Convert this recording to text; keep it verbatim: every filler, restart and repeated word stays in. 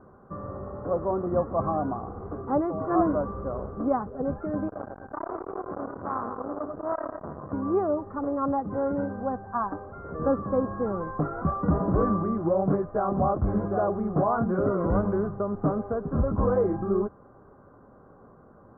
We're going to Yokohama. And it's going to yes, and it's going to be exciting. We look forward to you coming on that journey with us. So stay tuned. When we roam it down wild streets that we wander under some sunsets in the gray blue.